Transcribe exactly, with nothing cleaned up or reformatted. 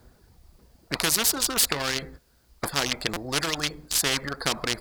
Because this is a story of how you can literally save your company